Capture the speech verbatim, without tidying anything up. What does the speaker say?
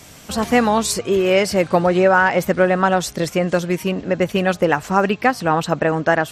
Hacemos y es eh, cómo lleva este problema a los trescientos vecinos de la fábrica. Se lo vamos a preguntar a su